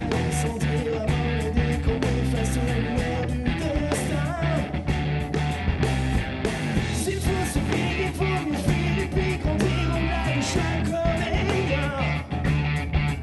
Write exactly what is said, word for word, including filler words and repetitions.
Sentir la main aider qu'on efface les lumières du destin. S'il faut se plier, il faut mieux fuir et puis grandir au-delà de chaque